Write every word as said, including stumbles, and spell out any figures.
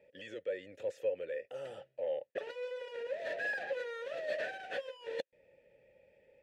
L'isopaïne transforme les A en